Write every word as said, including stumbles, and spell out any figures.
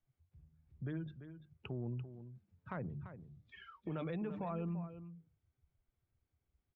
Bild, Bild, Ton, Ton, Timing. Timing. Und am Ende und am vor allem, vor allem